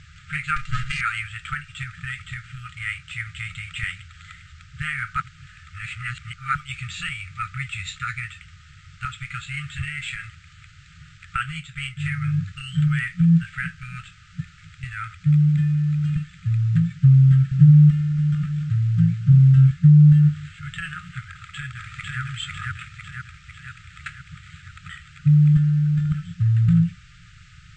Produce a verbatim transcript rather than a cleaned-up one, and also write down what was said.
For example, the values are twenty-two, thirty-two, forty-eight, two G D J. There, but you can see my bridge is staggered. That's because the intonation, I need to be in tune all the way up the fretboard, you know. So I turn it up a bit, I've turned it, turn it up, turn it up, turn it up, turn it up.